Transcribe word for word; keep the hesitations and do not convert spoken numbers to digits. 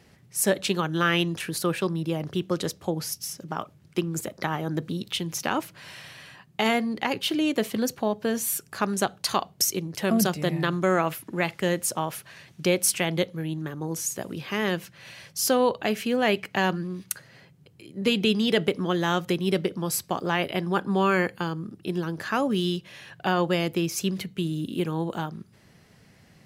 searching online through social media and people just posts about things that die on the beach and stuff. And actually, the finless porpoise comes up tops in terms oh of the number of records of dead stranded marine mammals that we have. So I feel like um, they, they need a bit more love, they need a bit more spotlight. And what more um, in Langkawi, uh, where they seem to be, you know, um,